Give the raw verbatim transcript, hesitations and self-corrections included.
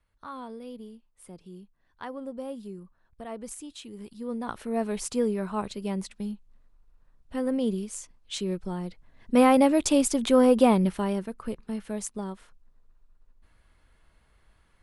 "Ah, lady," said he, "I will obey you, but I beseech you that you will not forever steel your heart against me." "Palamedes," she replied, "may I never taste of joy again if I ever quit my first love."